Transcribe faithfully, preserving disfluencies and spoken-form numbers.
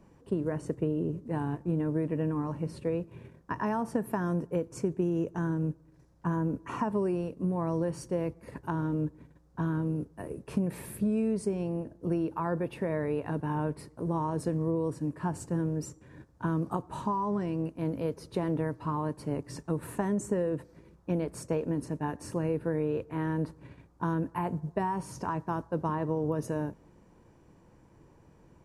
key recipe, uh, you know, rooted in oral history. I, I also found it to be um, um, heavily moralistic, um, um, confusingly arbitrary about laws and rules and customs, um, appalling in its gender politics, offensive in its statements about slavery, and um, at best, I thought the Bible was a